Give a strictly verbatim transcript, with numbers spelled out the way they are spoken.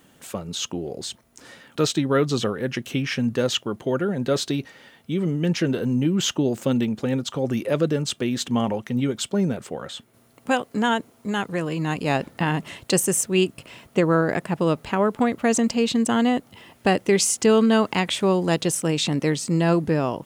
fund schools. Dusty Rhodes is our Education Desk reporter. And Dusty, you mentioned a new school funding plan. It's called the Evidence-Based Model. Can you explain that for us? Well, not not really, not yet. Uh, just this week, there were a couple of PowerPoint presentations on it, but there's still no actual legislation. There's no bill.